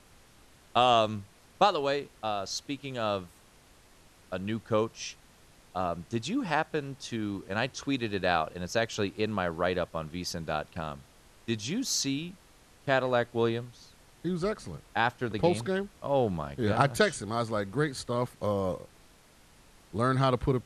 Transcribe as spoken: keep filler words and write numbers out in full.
Um, by the way, uh, speaking of a new coach, um, did you happen to, and I tweeted it out, and it's actually in my write-up on V S I N dot com. Did you see Cadillac Williams? He was excellent. After the, the post game? game? Oh, my God. Yeah, I texted him. I was like, great stuff. Uh, learn how to put a